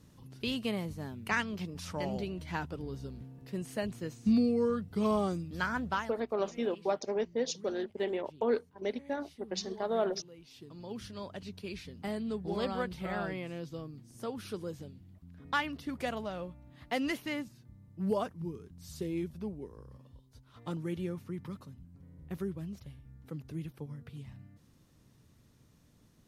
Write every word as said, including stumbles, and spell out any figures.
Veganism. Gun control. Ending capitalism. Consensus. More guns. Non-violent. Fue reconocido cuatro veces con el premio All America representado a los emotional education and the war libertarianism, socialism. I'm Tukettalo, and this is What Would Save the World on Radio Free Brooklyn every Wednesday from three to four p.m.